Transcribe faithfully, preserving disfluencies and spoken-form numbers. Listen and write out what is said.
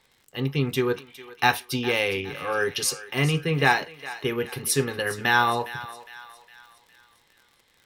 anything to do with F D A or just anything that they would consume in their mouth.